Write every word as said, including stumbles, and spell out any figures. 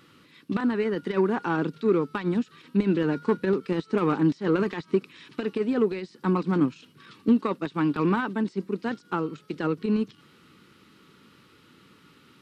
Van haver de treure a Arturo Paños, membre de Coppel, que es troba en cel·la de càstig, perquè dialogués amb els menors. Un cop es van calmar, van ser portats a l'Hospital Clínic